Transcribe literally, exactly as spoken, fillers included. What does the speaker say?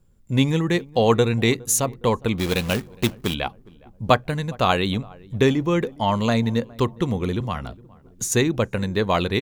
നിങ്ങളുടെ ഓഡറിന്റെ സബ്ടോട്ടൽ വിവരങ്ങൾ ടിപ്പില്ല, ബട്ടണിന് താഴെയും ഡെലിവേഡ് ഓൺലൈനിന് തൊട്ടുമുകളിലുമാണ്, സേവ് ബട്ടണിന്റെ വളരെ